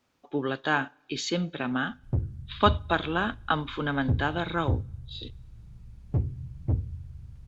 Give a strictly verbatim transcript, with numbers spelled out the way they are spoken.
El pobletà, i sempre a mà, pot parlar amb fonamentada raó.